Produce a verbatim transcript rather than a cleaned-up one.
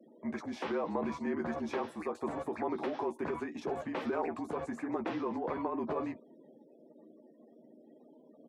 dich nicht schwer, Mann, ich nehme dich nicht ernst. Du sagst, versuch's doch mal mit Rohkost, Digga, seh ich aus wie Flair. Und du sagst, ich seh mein Dealer nur einmal und dann nie.